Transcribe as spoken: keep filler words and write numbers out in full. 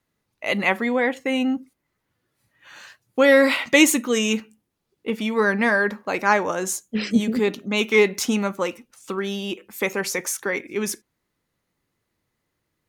an everywhere thing, where basically if you were a nerd like I was, you could make a team of like three fifth or sixth grade. It was